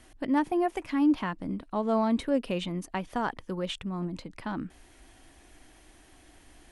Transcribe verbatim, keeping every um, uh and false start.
But nothing of the kind happened, although on two occasions I thought the wished moment had come.